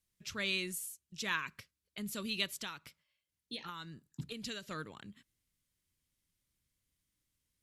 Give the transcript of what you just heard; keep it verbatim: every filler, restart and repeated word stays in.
betrays Jack, and so he gets stuck yeah. um, into the third one.